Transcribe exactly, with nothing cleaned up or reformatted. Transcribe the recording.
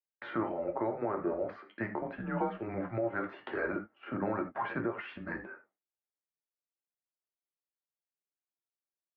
sera encore moins dense et continuera son mouvement vertical selon la poussée d'Archimède.